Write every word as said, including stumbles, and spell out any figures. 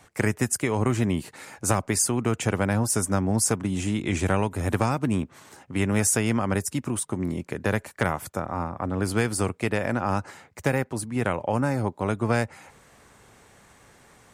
kriticky ohrožených zápisů do červeného seznamu se blíží i žralok hedvábný. Věnuje se jim americký průzkumník Derek Kraft a analyzuje vzorky D N A, které pozbíral on a jeho kolegové